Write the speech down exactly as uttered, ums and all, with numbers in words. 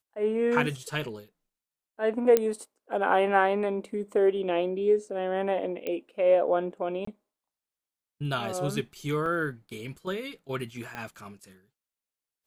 I used... How did you title it? I think I used an i nine and two thirty nineties, and I ran it in eight K at one twenty. Nice. Um, was it pure gameplay, or did you have commentary?